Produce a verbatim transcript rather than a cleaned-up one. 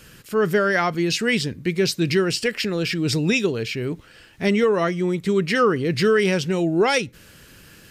for a very obvious reason, because the jurisdictional issue is a legal issue, and you're arguing to a jury. A jury has no right